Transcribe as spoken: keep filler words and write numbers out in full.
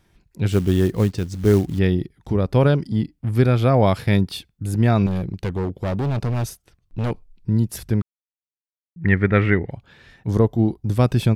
żeby jej ojciec był jej kuratorem i wyrażała chęć zmiany tego układu, natomiast no, nic w tym nie wydarzyło. W roku dwa tysiące